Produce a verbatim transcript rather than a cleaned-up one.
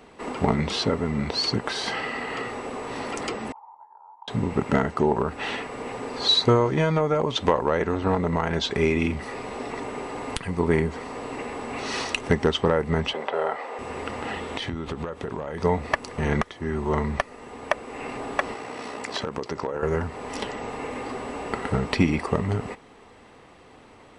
one seven six. To move it back over. So yeah, no, that was about right. It was around the minus eighty, I believe. I think that's what I had mentioned uh, to the rep at Rigel and to um, sorry about the glare there. Uh, T equipment.